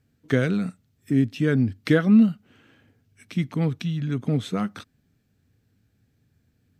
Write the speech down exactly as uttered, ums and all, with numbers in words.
et Étienne Kern qui, qui le consacre